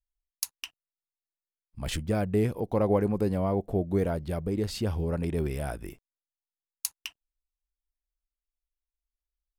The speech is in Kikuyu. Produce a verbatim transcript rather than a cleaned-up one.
Mashujaa Day ũkoragwo arĩ mũthenya wa gũkũngũĩra njamba iria ciahũranĩire wĩyathi.